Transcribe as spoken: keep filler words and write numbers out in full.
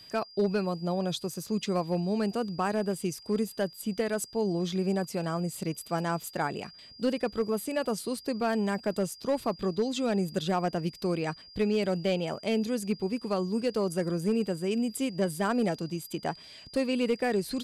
Обемот на она што се случува во моментот бара да се искористат сите расположливи национални средства на Австралија. Додека прогласената состојба на катастрофа продолжува низ државата Викторија, премиерот Даниел Ендрюс ги повикува луѓето од загрозените заедници да заминат од истите. Тој вели дека ресурсите